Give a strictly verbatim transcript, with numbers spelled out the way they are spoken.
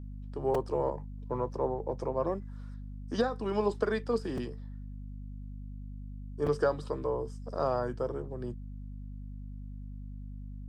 tuvo otro, con otro, otro varón. Y ya tuvimos los perritos y, y nos quedamos con dos. Ay, está re bonito.